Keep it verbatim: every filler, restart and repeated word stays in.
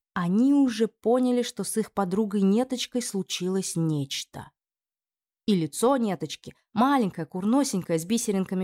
они уже поняли, что с их подругой Неточкой случилось нечто. И лицо Неточки, маленькое, курносенькое, с бисеринками